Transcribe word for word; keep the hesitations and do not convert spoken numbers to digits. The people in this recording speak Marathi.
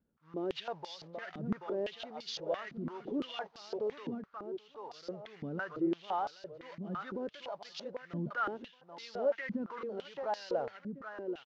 माझ्या बॉसच्या अभिप्रायाची मी श्वास रोखून वाट पाहत होतो, परंतु मला जेव्हा अजिबातच अपेक्षित नव्हता तेव्हा त्याच्याकडून अभिप्राय आला